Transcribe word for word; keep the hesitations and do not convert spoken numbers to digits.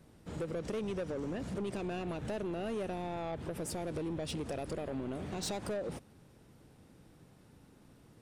De vreo trei mii de volume. Bunica mea maternă era profesoară de limba și literatura română, așa că